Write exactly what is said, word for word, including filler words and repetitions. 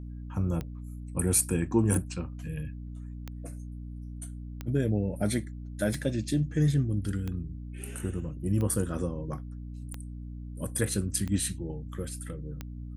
한낱 어렸을 때의 꿈이었죠. 예. 근데 뭐 아직 아직까지 찐팬이신 분들은 그래도 막 유니버설 가서 막 어트랙션 즐기시고 그러시더라고요.